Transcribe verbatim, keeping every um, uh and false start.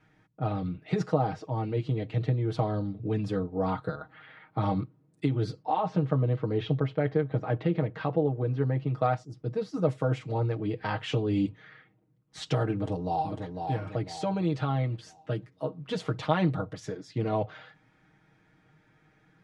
um, his class on making a continuous arm Windsor rocker. Um, it was awesome from an informational perspective because I've taken a couple of Windsor making classes, but this is the first one that we actually started with a log. With a log. Yeah. Like so many times, like uh, just for time purposes, you know,